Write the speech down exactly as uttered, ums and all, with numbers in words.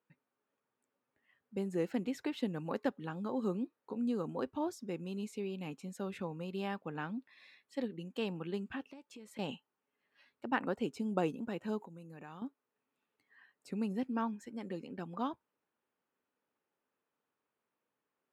Bên dưới phần description ở mỗi tập Lắng Ngẫu Hứng, cũng như ở mỗi post về mini-series này trên social media của Lắng, sẽ được đính kèm một link Padlet chia sẻ. Các bạn có thể trưng bày những bài thơ của mình ở đó. Chúng mình rất mong sẽ nhận được những đóng góp.